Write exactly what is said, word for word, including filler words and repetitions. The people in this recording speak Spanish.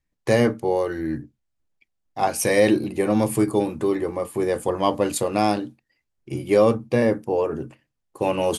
por hacer, yo no me fui con un tour, yo me fui de forma personal y yo opté por conocer